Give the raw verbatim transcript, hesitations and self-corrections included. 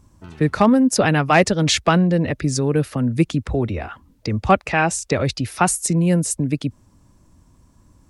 Willkommen zu einer weiteren spannenden Episode von Wikipedia, dem Podcast, der euch die faszinierendsten Wiki